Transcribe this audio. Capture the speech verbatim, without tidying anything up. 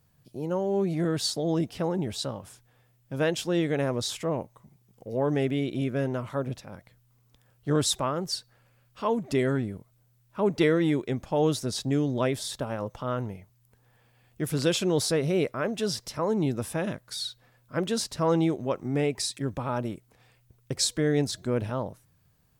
you know, you're slowly killing yourself. Eventually, you're going to have a stroke or maybe even a heart attack. Your response? How dare you? How dare you impose this new lifestyle upon me? Your physician will say, hey, I'm just telling you the facts. I'm just telling you what makes your body experience good health.